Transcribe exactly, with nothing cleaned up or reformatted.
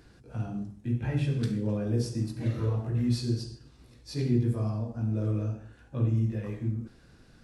Um, be patient with me while I list these people. Our producers, Celia Duval and Lola Olide, who